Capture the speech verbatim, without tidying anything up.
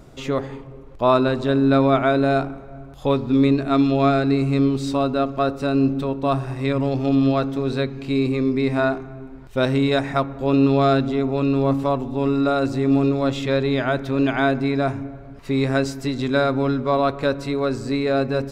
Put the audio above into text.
الشح. قال جل وعلا: خذ من أموالهم صدقة تطهرهم وتزكيهم بها، فهي حق واجب وفرض لازم وشريعة عادلة فيها استجلاب البركة والزيادة